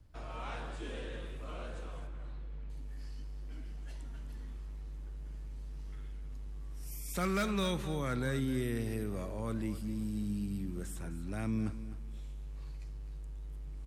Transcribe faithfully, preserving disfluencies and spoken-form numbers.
صلى الله عليه وآله وسلم.